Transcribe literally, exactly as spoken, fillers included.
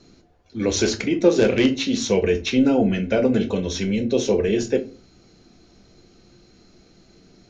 Los escritos de Ricci sobre China aumentaron el conocimiento sobre este